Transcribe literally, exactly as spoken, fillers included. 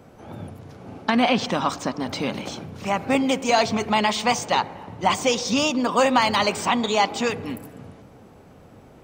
Eine echte Hochzeit natürlich. Verbündet ihr euch mit meiner Schwester, lasse ich jeden Römer in Alexandria töten.